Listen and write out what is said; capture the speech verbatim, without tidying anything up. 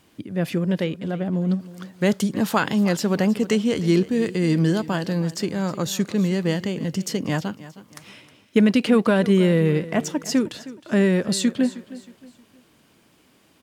hver fjortende dag eller hver måned. Hvad er din erfaring? Altså, hvordan kan det her hjælpe medarbejderne til at, at cykle mere i hverdagen, at de ting er der? Jamen, det kan jo gøre det attraktivt øh, at cykle.